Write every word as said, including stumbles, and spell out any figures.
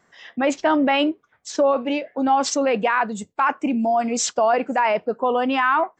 mas também sobre o nosso legado de patrimônio histórico da época colonial